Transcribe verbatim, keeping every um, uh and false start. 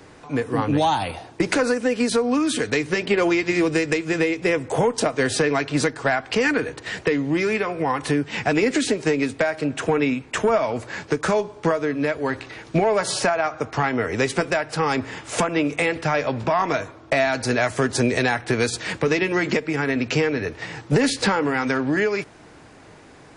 Mitt Romney. Why? Because they think he's a loser. They think, you know, we, they, they, they, they have quotes out there saying, like, he's a crap candidate. They really don't want to. And the interesting thing is, back in twenty twelve, the Koch brother network more or less sat out the primary. They spent that time funding anti-Obama ads and efforts and, and activists, but they didn't really get behind any candidate. This time around, they're really